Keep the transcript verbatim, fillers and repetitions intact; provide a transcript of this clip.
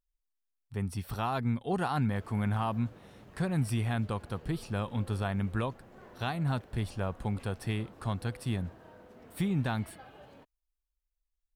Wenn Sie Fragen oder Anmerkungen haben, können Sie Herrn Doktor Pichler unter seinem Blog reinhard pichler punkt a t kontaktieren. Vielen Dank.